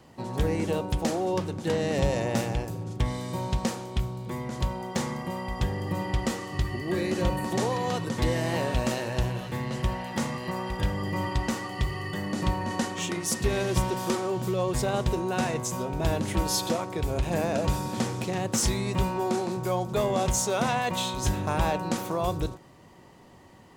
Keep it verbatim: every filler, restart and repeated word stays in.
Wait up for the dad. Wait up for the dad. She stirs the brew, blows out the lights, the mantra's stuck in her head. Can't see the moon, don't go outside, she's hiding from the